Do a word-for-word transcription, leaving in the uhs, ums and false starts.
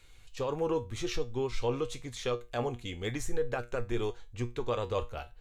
চর্মরোগ বিশেষজ্ঞ, শল্য চিকিৎসক এমনকি মেডিসিনের ডাক্তারদেরও যুক্ত করা দরকার।